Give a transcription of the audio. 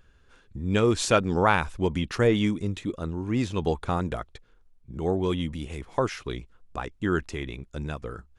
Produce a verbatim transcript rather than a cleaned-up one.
No sudden wrath will betray you into unreasonable conduct, nor will you behave harshly by irritating another.